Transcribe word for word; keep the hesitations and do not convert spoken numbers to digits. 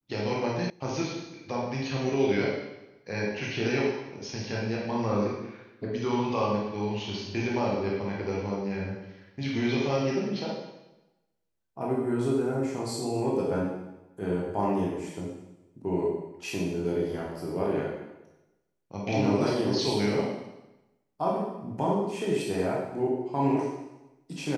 Ya normalde hazır dumpling hamuru oluyor. E, Türkiye'de yok. Sen kendin yapman lazım. E, bir de onun zahmetli, onun süresi. Belim ağrıdı yapana kadar falan yani. Hiç gyoza falan yedin mi sen? Abi gyoza deneme şansım olmadı da ben e, ban yemiştim. Bu Çinlilerin yaptığı var ya. Ha, bilmiyorum, Onlardan nasıl, nasıl yemiştim. oluyor? Abi ban şey işte ya, bu hamur içine